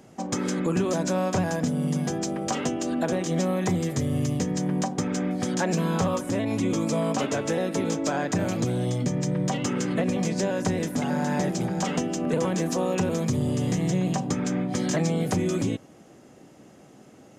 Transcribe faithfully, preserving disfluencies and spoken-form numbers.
Oluwa cover me, I beg you no leave me. I know I offend you, gone, but I beg you pardon me. Enemies just they fight me, they want to follow me. And if you